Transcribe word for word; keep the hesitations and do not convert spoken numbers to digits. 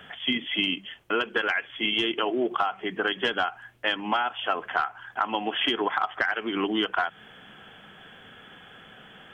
Sisi la dalacsiiyay oo uu qaatay darajada marshalka ama mushir wax afka Carabiga lagu yaqaan